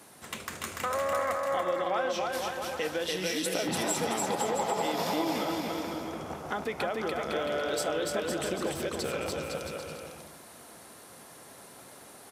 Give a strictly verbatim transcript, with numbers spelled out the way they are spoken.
En mode rage, et ben j'ai juste appuyé sur un bouton et boum, impeccable, impeccable. Euh, ça reste le truc en fait.